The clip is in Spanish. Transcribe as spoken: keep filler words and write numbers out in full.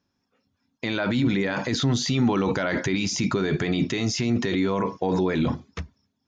En la Biblia es un símbolo característico de penitencia interior o duelo.